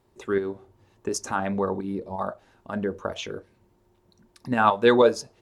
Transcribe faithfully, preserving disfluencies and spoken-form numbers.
through this time where we are under pressure. Now, there was